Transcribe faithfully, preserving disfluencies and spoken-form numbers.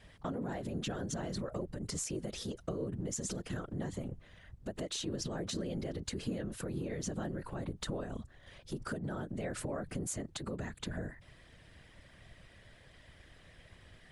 On arriving, John's eyes were opened to see that he owed Missus Lecount nothing, but that she was largely indebted to him for years of unrequited toil. He could not, therefore, consent to go back to her.